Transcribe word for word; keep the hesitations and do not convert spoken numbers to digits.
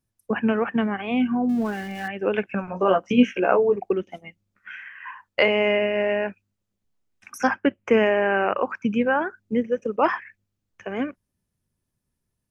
واحنا روحنا معاهم، وعايز اقول لك الموضوع لطيف في الاول وكله تمام. آه صاحبة آه اختي دي بقى نزلت البحر. تمام.